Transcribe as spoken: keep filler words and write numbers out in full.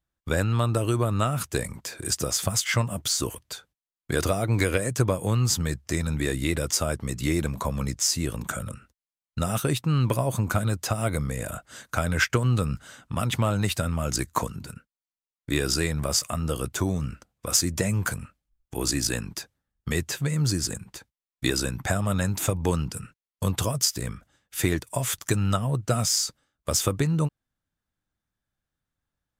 Wenn man darüber nachdenkt, ist das fast schon absurd. Wir tragen Geräte bei uns, mit denen wir jederzeit mit jedem kommunizieren können. Nachrichten brauchen keine Tage mehr, keine Stunden, manchmal nicht einmal Sekunden. Wir sehen, was andere tun, was sie denken, wo sie sind, mit wem sie sind. Wir sind permanent verbunden. Und trotzdem fehlt oft genau das, was Verbindung